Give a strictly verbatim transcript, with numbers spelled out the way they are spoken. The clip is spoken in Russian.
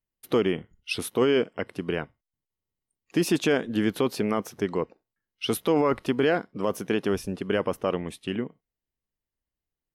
Истории. шестое октября. тысяча девятьсот семнадцатый год. шестого октября, двадцать третьего сентября по старому стилю,